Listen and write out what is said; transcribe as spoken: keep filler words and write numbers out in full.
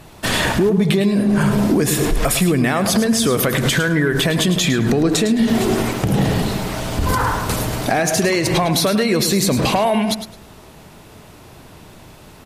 We'll begin with a few announcements, so if I could turn your attention to your bulletin. As today is Palm Sunday, you'll see some palms